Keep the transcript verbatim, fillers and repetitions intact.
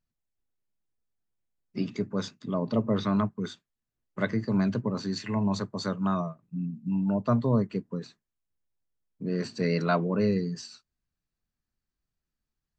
y que pues la otra persona pues prácticamente, por así decirlo, no sepa hacer nada. No tanto de que pues este, labores